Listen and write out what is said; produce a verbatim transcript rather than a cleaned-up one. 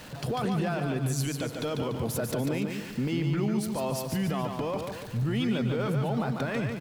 Trois-Rivières le dix-huit octobre pour sa tournée Mes blues passent plus dans la porte. Breen Leboeuf, bon matin.